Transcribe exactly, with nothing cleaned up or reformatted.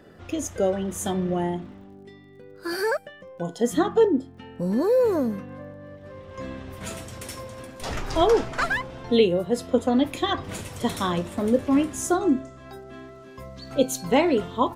is going somewhere. Uh-huh. What has happened? Ooh. Oh, Leo has put on a cap to hide from the bright sun. It's very hot